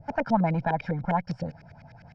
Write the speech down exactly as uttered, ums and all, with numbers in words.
ethical manufacturing practices.